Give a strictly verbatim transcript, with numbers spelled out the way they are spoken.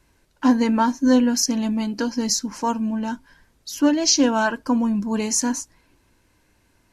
Además de los elementos de su fórmula, suele llevar como impurezas